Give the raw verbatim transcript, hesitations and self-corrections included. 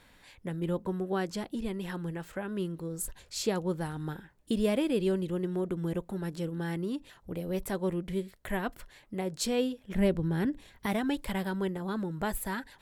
na mĩrongo mũgwanja iria nĩ hamwe na Flamingos cia gũthama. Iria rĩrĩ rĩonirwo nĩ mũndũ mwerũ kuma Jerumani ũrĩa wetagwo Ludwig Krapf na Jay Rebmann arĩa maikaraga mwena wa Mombasa